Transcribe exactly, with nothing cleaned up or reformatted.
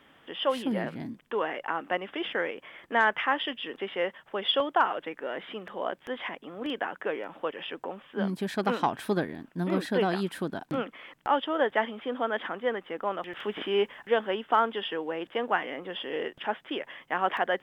受益人，人对啊 beneficiary， 那它是指这些会收到这个信托资产盈利的个人或者是公司，嗯，就受到好处的人，嗯、能够受到益处的。嗯，嗯澳洲的家庭信托呢，常见的结构呢是夫妻任何一方就是为监管人，就是 trustee， 然后他的